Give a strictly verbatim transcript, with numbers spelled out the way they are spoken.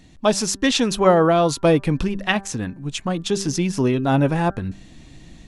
My suspicions were aroused by a complete accident, which might just as easily not have happened.